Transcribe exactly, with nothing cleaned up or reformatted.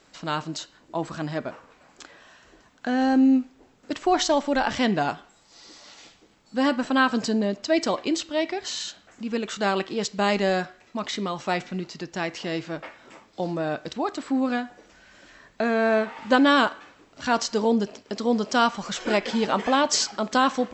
vanavond over gaan hebben. Um, het voorstel voor de agenda. We hebben vanavond een uh, tweetal insprekers. Die wil ik zo dadelijk eerst beide maximaal vijf minuten de tijd geven om uh, het woord te voeren. Uh, daarna gaat de ronde, het ronde tafelgesprek hier aan, plaats, aan tafel